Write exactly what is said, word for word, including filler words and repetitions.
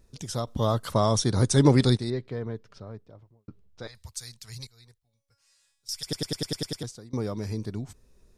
Apparat quasi, da hat es immer wieder Ideen gegeben, hat gesagt, einfach mal zehn Prozent weniger reinpumpen. Das geht immer, ja, wir haben den auf.